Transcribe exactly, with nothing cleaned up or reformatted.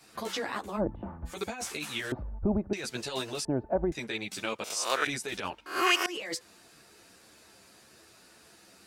culture at large. For the past eight years, Who Weekly has been telling listeners everything they need to know about the celebrities they don't. Who Weekly airs